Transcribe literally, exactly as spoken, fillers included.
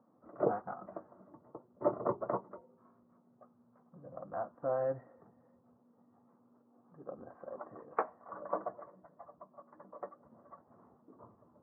back on. And then on that side, do it on this side too.